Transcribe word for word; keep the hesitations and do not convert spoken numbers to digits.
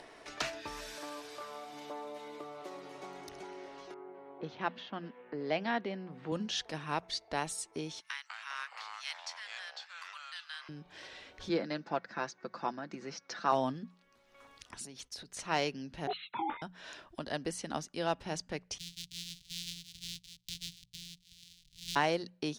Ich habe schon länger den Wunsch gehabt, dass ich ein paar Klientinnen, Kundinnen hier in den Podcast bekomme, die sich trauen, sich zu zeigen per Stimme und ein bisschen aus ihrer Perspektive, weil ich